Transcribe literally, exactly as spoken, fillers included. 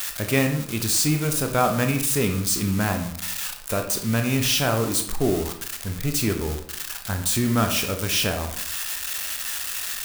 Again, he deceiveth about many things in man, that many a shell is poor and pitiable, and too much of a shell.